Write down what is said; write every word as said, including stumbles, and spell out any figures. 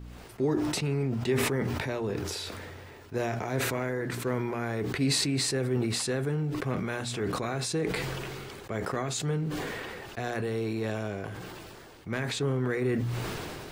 fourteen different pellets that I fired from my P C seventy-seven Pumpmaster Classic by Crosman at a uh, maximum rated